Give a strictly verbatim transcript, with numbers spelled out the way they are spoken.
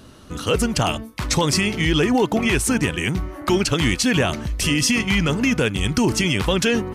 和增长，创新与雷沃工业 四点零， 工程与质量，体系与能力的年度经营方针